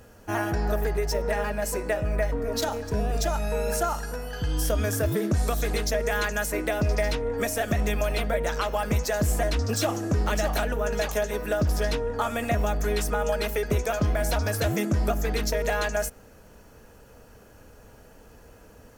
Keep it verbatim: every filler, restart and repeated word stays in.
Go for the cheddar and I sit down there. Chop, chop, chop. So me say fi go for the cheddar and I sit down there. Me say make the money brother, I want me just say chop. And that alone make you live luxury. And me never praise my money fi big and best. So me say fi go for the cheddar and I